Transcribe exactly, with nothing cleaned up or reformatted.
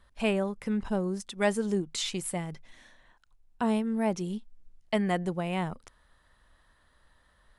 Pale, composed, resolute, she said, "I am ready," and led the way out.